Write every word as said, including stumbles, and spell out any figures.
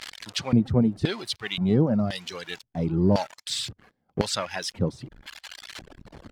for twenty twenty-two. It's pretty new, and I enjoyed it a lot. Also has Kelsey.